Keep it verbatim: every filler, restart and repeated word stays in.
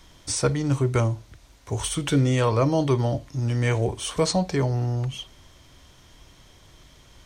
Sabine Rubin, pour soutenir l'amendement numéro soixante et onze.